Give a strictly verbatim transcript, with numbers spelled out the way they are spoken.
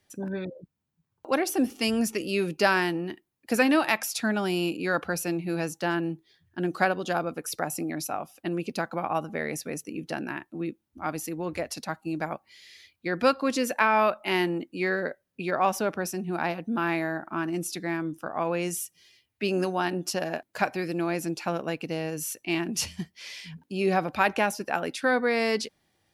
Mm-hmm. What are some things that you've done? Because I know externally you're a person who has done an incredible job of expressing yourself. And we could talk about all the various ways that you've done that. We obviously will get to talking about your book, which is out, and you're you're also a person who I admire on Instagram for always being the one to cut through the noise and tell it like it is. And you have a podcast with Ali Trowbridge.